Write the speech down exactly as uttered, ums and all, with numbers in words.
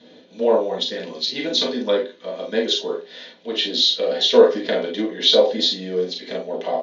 more and more in standalones. Even something like uh, a Megasquirt, which is uh, historically kind of a do-it-yourself E C U, and it's become more popular.